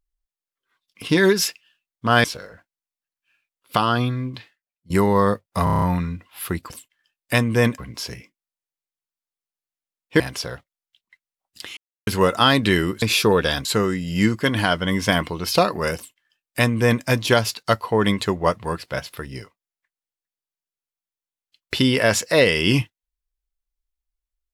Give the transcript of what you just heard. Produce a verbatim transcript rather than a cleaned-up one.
Here's my answer. Find your own frequency and then frequency. Here's the answer. Here's what I do, a short answer, so you can have an example to start with and then adjust according to what works best for you. P S A,